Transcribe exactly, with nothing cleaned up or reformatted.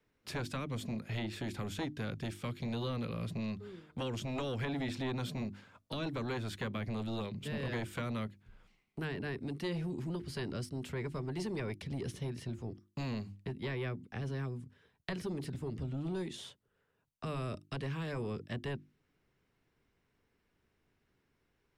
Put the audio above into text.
til at starte med sådan, hey, seriøst, har du set det? Det er fucking nederen, eller sådan, mm. hvor du sådan når heldigvis lige ind og sådan, og alt hvad du læser, skal jeg bare ikke noget videre om. Sådan, ja, ja. Okay, fair nok. Nej, nej, men det er hundrede procent også en trigger for mig, ligesom jeg jo ikke kan lide at tale i telefon. Mm. Jeg, jeg, altså, jeg har jo altid min telefon på lydløs, og, og det har jeg jo, at det